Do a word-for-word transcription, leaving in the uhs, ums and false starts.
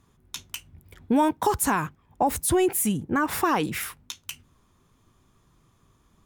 One quarter of twenty na five.